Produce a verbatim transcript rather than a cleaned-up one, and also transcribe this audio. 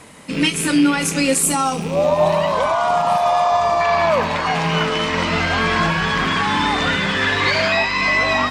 Make some noise for yourself.